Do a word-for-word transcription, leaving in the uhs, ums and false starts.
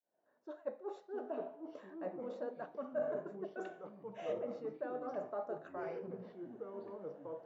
So I pushed her down. I pushed her down. And she fell down and started crying. She fell down and started